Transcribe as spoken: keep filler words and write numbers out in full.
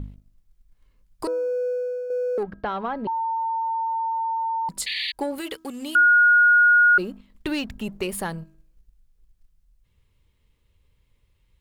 ਭੋਗਤਾਵਾਂ ਨੇ ਕੋਵਿਡ ਉੱਨੀ ਟਵੀਟ ਕੀਤੇ ਸਨ।